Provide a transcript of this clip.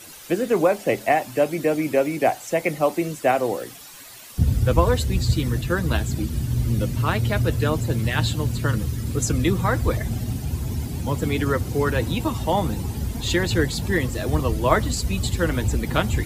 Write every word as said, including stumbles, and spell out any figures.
Visit their website at w w w dot second helpings dot org. The Baller Speech team returned last week from the Pi Kappa Delta National Tournament with some new hardware. Multimedia reporter Eva Hallman shares her experience at one of the largest speech tournaments in the country.